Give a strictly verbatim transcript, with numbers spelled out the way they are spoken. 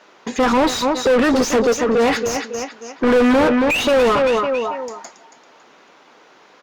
référence, au lieu de sa découverte, le mot Shewa.